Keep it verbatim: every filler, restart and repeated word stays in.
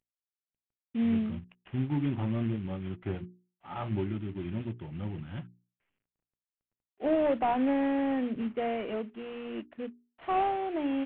그러니까 음, 중국인 관광객 막 이렇게 막 몰려들고 이런 것도 없나 보네. 오, 나는 이제 여기 그 타운에